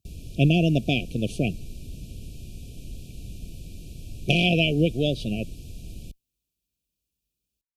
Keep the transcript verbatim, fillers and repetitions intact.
and not in the back, in the front. Ah, that Rick Wilson, I